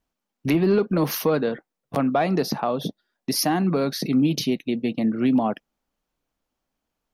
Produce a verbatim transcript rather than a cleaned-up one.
We will look no further. Upon buying this house, the Sandbergs immediately began remodeling.